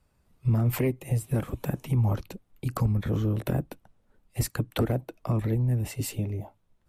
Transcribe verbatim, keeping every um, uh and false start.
Manfred és derrotat i mort, i com a resultat és capturat el regne de Sicília.